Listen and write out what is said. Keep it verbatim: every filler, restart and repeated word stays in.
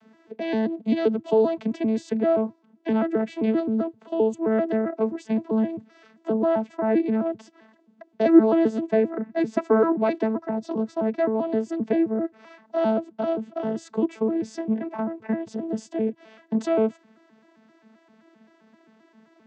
And, you know, the polling continues to go in our direction, even the polls where they're oversampling the left, right? You know, it's everyone is in favor, except for white Democrats. It looks like everyone is in favor of, of uh, school choice and empowering parents in this state. And so if